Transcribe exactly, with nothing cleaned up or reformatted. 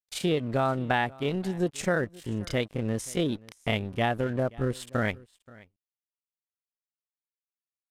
She had gone back into the church and taken a seat and gathered up her strength.